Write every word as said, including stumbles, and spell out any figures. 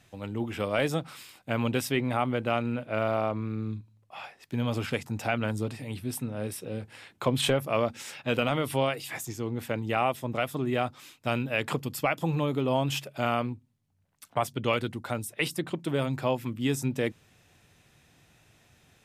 logischerweise. Ähm, und deswegen haben wir dann, ähm, ich bin immer so schlecht in Timeline, sollte ich eigentlich wissen als äh, Comms-Chef, aber äh, dann haben wir vor, ich weiß nicht, so ungefähr ein Jahr, von Dreivierteljahr, dann äh, Krypto zwei Punkt null gelauncht, ähm, was bedeutet, du kannst echte Kryptowährungen kaufen. Wir sind der